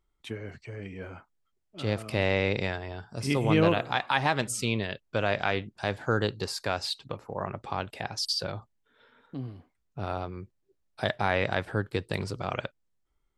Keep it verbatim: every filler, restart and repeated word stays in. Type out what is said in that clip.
J F K, yeah. J F K, uh, yeah, yeah. That's he, the one that I, I haven't seen it, but I, I I've heard it discussed before on a podcast. So, mm. um, I, I I've heard good things about it.